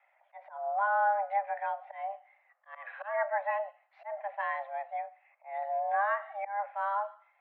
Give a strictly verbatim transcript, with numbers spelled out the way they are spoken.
It's a long, difficult thing. I one hundred percent sympathize with you. It is not your fault.